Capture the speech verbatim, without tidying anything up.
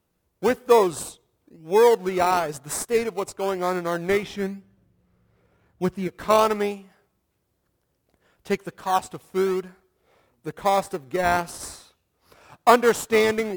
with those worldly eyes, the state of what's going on in our nation, with the economy. Take the cost of food, the cost of gas, understanding